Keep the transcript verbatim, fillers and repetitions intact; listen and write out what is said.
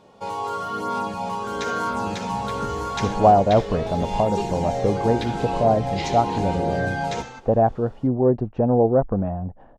This wild outbreak on the part of Sulla so greatly surprised and shocked the other bears that after a few words of general reprimand,